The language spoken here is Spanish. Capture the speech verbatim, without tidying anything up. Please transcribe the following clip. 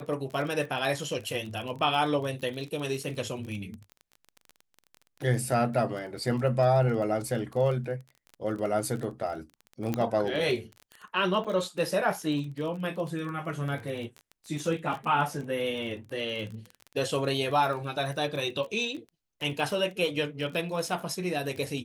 preocuparme de pagar esos ochenta, no pagar los veinte mil que me dicen que son mínimos. Exactamente, siempre pagar el balance del corte o el balance total. Nunca pago. Ok. Ah, no, pero de ser así, yo me considero una persona que sí soy capaz de, de, de sobrellevar una tarjeta de crédito y en caso de que yo, yo tengo esa facilidad de que si